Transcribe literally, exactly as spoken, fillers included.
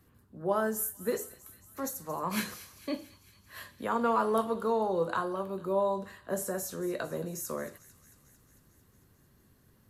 was this, first of all, y'all know I love a gold. I love a gold accessory of any sort.